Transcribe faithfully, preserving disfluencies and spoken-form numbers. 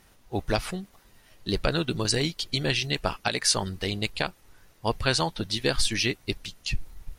Au plafond, les panneaux de mosaïque imaginés par Alexandre Deineka représentent divers sujets épiques.